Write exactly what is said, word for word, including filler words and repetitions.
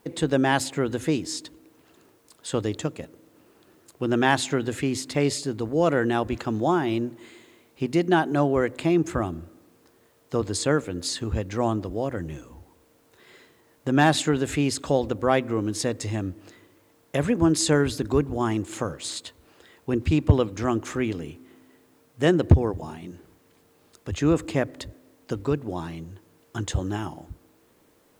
it to the master of the feast. So they took it. When the master of the feast tasted the water now become wine, he did not know where it came from, though the servants who had drawn the water knew. The master of the feast called the bridegroom and said to him, "Everyone serves the good wine first, when people have drunk freely, then the poor wine. But you have kept the good wine until now."